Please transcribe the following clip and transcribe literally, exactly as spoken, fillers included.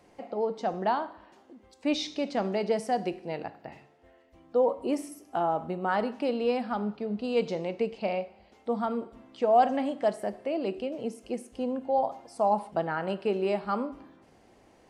तो चमड़ा फिश के चमड़े जैसा दिखने लगता है। तो इस बीमारी के लिए हम, क्योंकि ये जेनेटिक है, तो हम क्योर नहीं कर सकते, लेकिन इसकी स्किन को सॉफ्ट बनाने के लिए हम